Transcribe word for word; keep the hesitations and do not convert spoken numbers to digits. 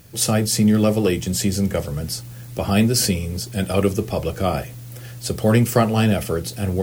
outside senior-level agencies and governments, behind the scenes and out of the public eye, supporting frontline efforts and